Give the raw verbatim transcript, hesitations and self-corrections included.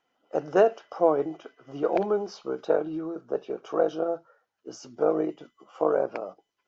At that point, the omens will tell you that your treasure is buried forever.